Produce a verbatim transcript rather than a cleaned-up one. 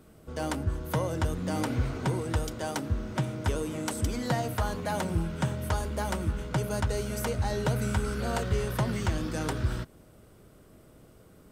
Down, for lockdown, oh lockdown. Yo, you sweet life, phantom, phantom. If I tell you say I love you, no day for me, young girl.